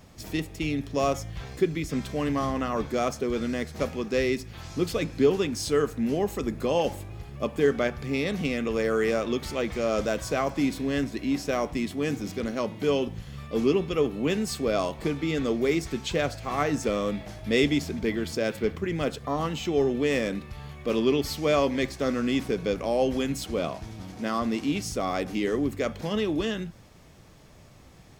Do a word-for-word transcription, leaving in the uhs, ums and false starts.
fifteen plus, could be some twenty mile an hour gust over the next couple of days. Looks like building surf more for the Gulf up there by Panhandle area. It looks like uh, that southeast winds, the east southeast winds, is going to help build a little bit of wind swell. Could be in the waist to chest high zone, maybe some bigger sets, but pretty much onshore wind, but a little swell mixed underneath it, but all wind swell. Now on the east side here, we've got plenty of wind.